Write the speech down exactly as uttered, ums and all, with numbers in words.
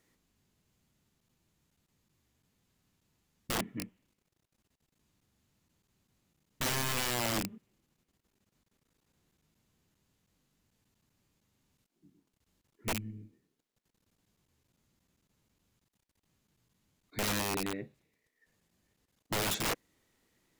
うん。うーん。うん。へえ、面白い。